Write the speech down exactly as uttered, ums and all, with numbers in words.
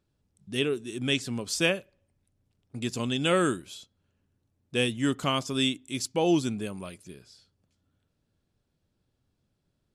They don't, it makes them upset and gets on their nerves that you're constantly exposing them like this.